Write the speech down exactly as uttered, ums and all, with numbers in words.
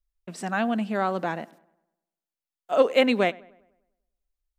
And I want to hear all about it. Oh, anyway.